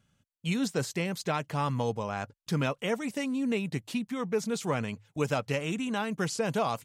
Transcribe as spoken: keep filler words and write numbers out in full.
Use the Stamps dot com mobile app to mail everything you need to keep your business running with up to eighty-nine percent off